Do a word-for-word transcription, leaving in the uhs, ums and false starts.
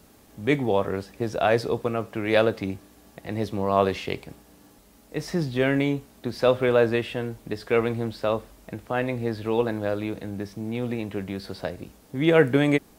Big Waters, his eyes open up to reality and his morale is shaken. It's his journey to self-realization, discovering himself, and finding his role and value in this newly introduced society. We are doing it